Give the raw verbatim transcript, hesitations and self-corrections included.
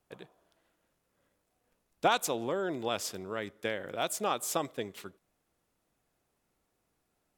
That's a learned lesson right there. That's not something for